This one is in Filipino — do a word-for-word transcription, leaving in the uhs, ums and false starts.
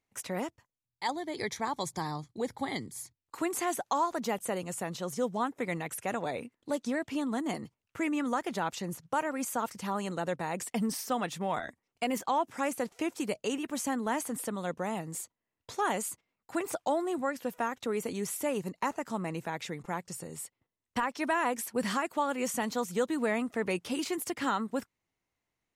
Next trip? Elevate your travel style with Quince. Quince has all the jet-setting essentials you'll want for your next getaway, like European linen, premium luggage options, buttery soft Italian leather bags, and so much more. And is all priced at fifty to eighty percent less than similar brands. Plus, Quince only works with factories that use safe and ethical manufacturing practices. Pack your bags with high-quality essentials you'll be wearing for vacations to come with